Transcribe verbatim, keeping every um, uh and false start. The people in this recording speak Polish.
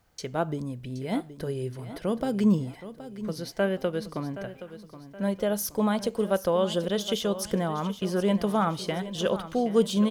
Cię baby nie bije, to jej wątroba gnije. Pozostawię to bez komentarzy. No i teraz skumajcie kurwa to, że wreszcie się ocknęłam i zorientowałam się, że od pół godziny